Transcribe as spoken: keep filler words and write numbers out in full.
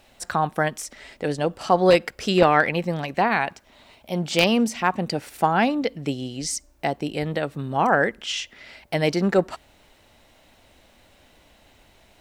conference. There was no public P R, anything like that. And James happened to find these at the end of March, and they didn't go